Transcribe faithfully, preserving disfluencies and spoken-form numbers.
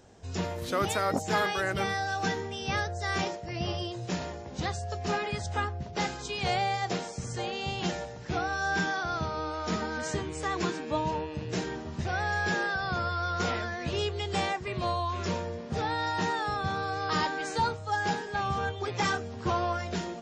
Show us how it's done, Brandon. And the outside's green. Just the prettiest crop that you ever seen. Corn. Since I was born. Corn. Every evening, every morn. Corn. I'd be so forlorn without corn.